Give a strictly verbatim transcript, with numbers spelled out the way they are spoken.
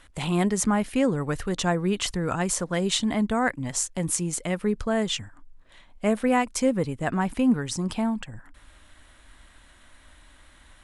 The hand is my feeler with which I reach through isolation and darkness and seize every pleasure, every activity that my fingers encounter.